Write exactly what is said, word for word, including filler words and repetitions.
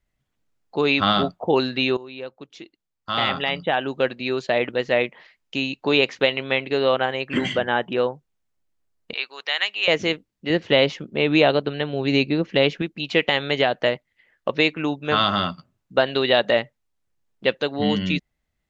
कोई हाँ बुक खोल दी हो या कुछ हाँ टाइमलाइन हाँ चालू कर दी हो साइड बाय साइड, कि कोई एक्सपेरिमेंट के दौरान एक लूप बना दिया हो। एक होता है ना कि ऐसे, जैसे फ्लैश में भी अगर तुमने मूवी देखी हो, फ्लैश भी पीछे टाइम में जाता है और फिर एक लूप में हाँ हाँ। बंद हो जाता है जब तक वो उस चीज हम्म